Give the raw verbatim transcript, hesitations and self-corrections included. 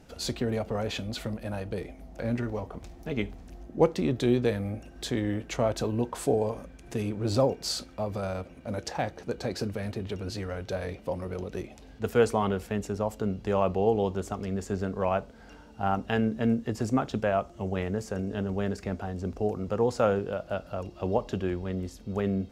security operations from N A B. Andrew, welcome. Thank you. What do you do then to try to look for the results of a, an attack that takes advantage of a zero-day vulnerability? The first line of defence is often the eyeball, or there's something this isn't right. Um, and, and it's as much about awareness, and an awareness campaign is important, but also a, a, a what to do when, you, when